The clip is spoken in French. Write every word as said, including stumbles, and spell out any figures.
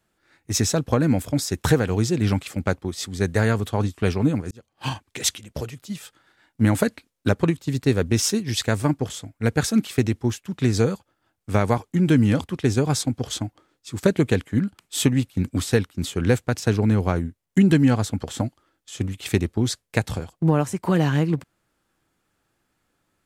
Et c'est ça le problème. En France, c'est très valorisé, les gens qui font pas de pause. Si vous êtes derrière votre ordi toute la journée, on va se dire oh, « qu'est-ce qu'il est productif ?» Mais en fait, la productivité va baisser jusqu'à vingt pour cent. La personne qui fait des pauses toutes les heures va avoir une demi-heure toutes les heures à cent pour cent. Si vous faites le calcul, celui qui, ou celle qui ne se lève pas de sa journée aura eu une demi-heure à cent pour cent, celui qui fait des pauses, quatre heures. Bon, alors c'est quoi la règle ?